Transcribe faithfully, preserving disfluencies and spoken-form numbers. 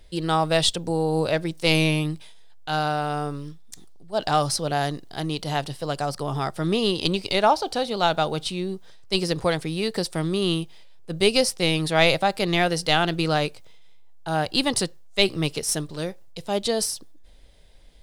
eating all vegetable, everything. Um, what else would I I need to have to feel like I was going hard? For me, and you, it also tells you a lot about what you think is important for you. Because for me, the biggest things, right, if I can narrow this down and be like, uh, even to fake make it simpler, if I just